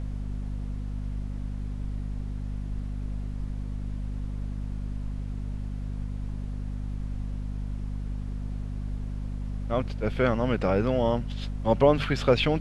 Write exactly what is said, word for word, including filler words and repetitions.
Non, tout à fait, hein, non mais t'as raison, hein. En parlant de frustration,